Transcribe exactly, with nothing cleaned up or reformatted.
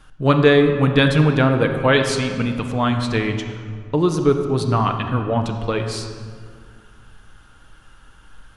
One day, when Denton went down to that quiet seat beneath the flying stage, Elizabeth was not in her wonted place.